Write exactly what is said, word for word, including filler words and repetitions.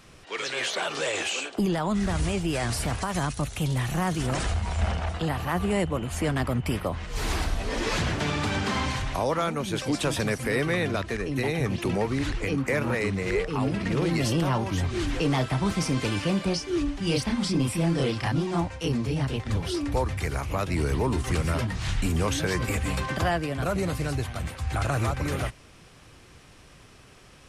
Buenas tardes. Y la onda media se apaga porque la radio, la radio evoluciona contigo. Ahora nos escuchas en F M, en la T D T, en tu móvil, en R N E Audio y estamos en altavoces inteligentes y estamos iniciando el camino en D A B plus. Porque la radio evoluciona y no se detiene. Radio Nacional, radio Nacional de España. La radio. radio